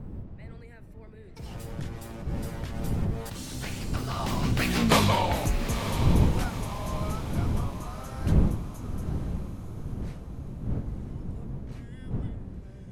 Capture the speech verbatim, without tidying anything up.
Men only have four moods. Breaking the law, breaking the law.